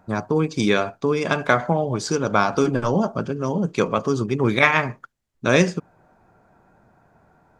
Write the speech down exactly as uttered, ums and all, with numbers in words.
Nhà tôi thì ờ, tôi ăn cá kho hồi xưa là bà tôi nấu ạ, và tôi nấu là kiểu bà tôi dùng cái nồi gang đấy.